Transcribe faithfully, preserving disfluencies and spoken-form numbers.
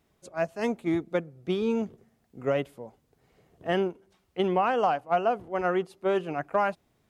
I thank you, but being grateful. And in my life, I love when I read Spurgeon, I cry